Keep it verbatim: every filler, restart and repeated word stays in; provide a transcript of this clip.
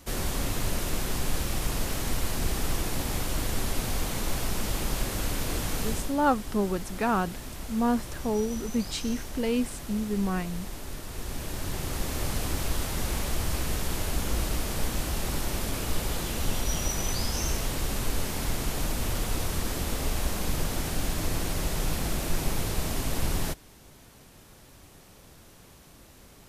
This love towards God must hold the chief place in the mind.